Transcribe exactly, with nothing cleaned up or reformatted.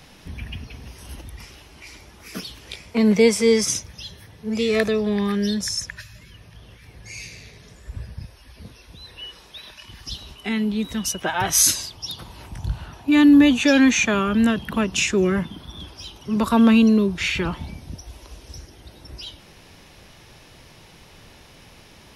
And this is the other ones. And dito sa taas. Yan, medyo ano siya. I'm not quite sure. Baka mahinog siya.